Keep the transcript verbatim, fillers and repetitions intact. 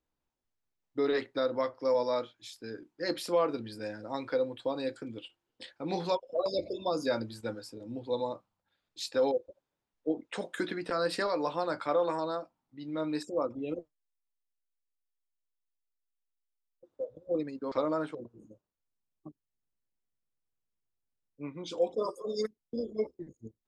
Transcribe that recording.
Börekler, baklavalar işte hepsi vardır bizde yani. Ankara mutfağına yakındır. Ha, muhlama falan yapılmaz yani bizde mesela. Muhlama işte o o çok kötü bir tane şey var. Lahana, kara lahana bilmem nesi var. Bir yemek o yemeğiydi o. Kara lahana çorbası. Hı hı. İşte o taraftan yemek yok.